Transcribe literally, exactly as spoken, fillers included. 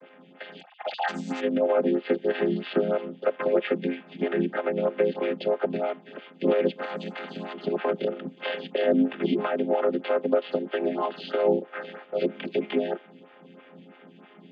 You have no idea if this is um, a poet should be, you know, coming up basically to talk about the latest project and so on and so forth. And, and he might have wanted to talk about something else, so uh, again,